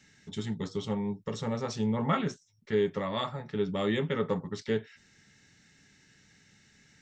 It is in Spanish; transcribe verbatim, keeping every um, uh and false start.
muchos impuestos son personas así normales, que trabajan, que les va bien, pero tampoco es que